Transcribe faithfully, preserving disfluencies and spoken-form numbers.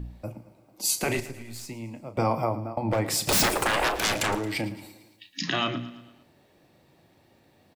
studies have you seen about how mountain bikes specifically help erosion? Um,